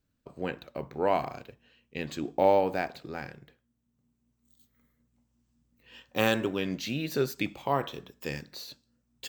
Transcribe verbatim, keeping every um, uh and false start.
went abroad into all that land. And when Jesus departed thence